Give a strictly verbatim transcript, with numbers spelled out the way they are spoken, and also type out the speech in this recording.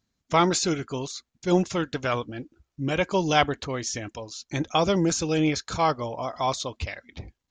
Pharmaceuticals, film for development, medical laboratory samples, and other miscellaneous cargo are also carried.